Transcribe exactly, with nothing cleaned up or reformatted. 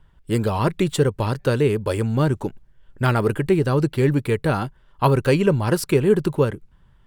எங்க ஆர்ட் டீச்சர பார்த்தாலே பயமா இருக்கும். நான் அவர்கிட்ட ஏதாவது கேள்வி கேட்டா அவர் கையில மர ஸ்கேல எடுத்துக்குவாரு.